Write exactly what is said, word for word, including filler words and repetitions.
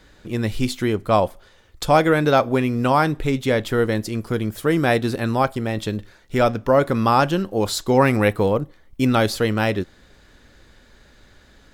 in the history of golf. Tiger ended up winning nine P G A Tour events, including three majors, and like you mentioned, he either broke a margin or scoring record in those three majors.